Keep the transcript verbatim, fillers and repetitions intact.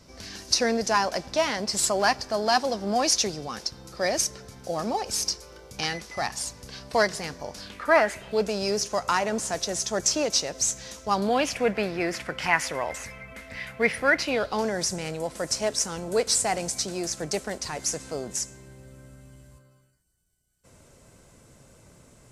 Turn the dial again to select the level of moisture you want, crisp or moist, and press. For example, crisp would be used for items such as tortilla chips, while moist would be used for casseroles. Refer to your owner's manual for tips on which settings to use for different types of foods.